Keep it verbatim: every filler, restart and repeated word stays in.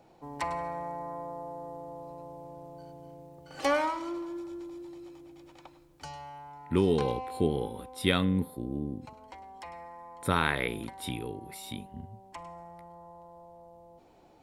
落魄江湖再酒行。